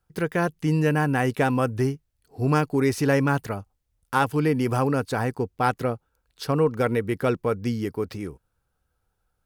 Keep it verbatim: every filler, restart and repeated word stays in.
चित्रका तिनजना नायिकामध्ये हुमा कुरेसीलाई मात्र आफूले निभाउन चाहेको पात्र छनोट गर्ने विकल्प दिइएको थियो।